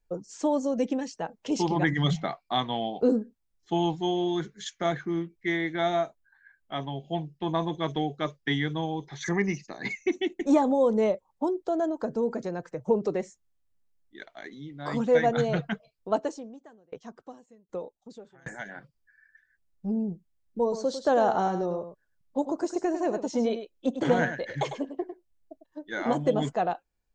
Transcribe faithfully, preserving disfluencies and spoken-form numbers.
想像できました、景色が。想像できました。あの、うん、想像した風景が、あの、本当なのかどうかっていうのを確かめに行きたい。いや、もうね、本当なのかどうかじゃなくて、本当です。いや、いいな、これはね、私見たので ひゃくパーセント 保証します。はいはいはい。うん。もう、そしたら、あの、報告してください、私に行ったらって。待ってますから。